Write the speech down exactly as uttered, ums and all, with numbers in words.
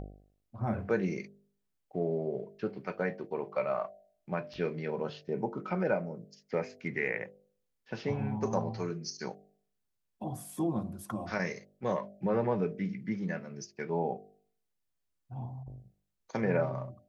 やっはい。ぱり、こう、ちょっと高いところから街を見下ろして、僕カメラも実は好きで、写真とかも撮あるんですよ。あ、あ、そうなんですか。はい。まあ、まだまだビギ、ビギナーなんですけど、ああ、カメラそうなん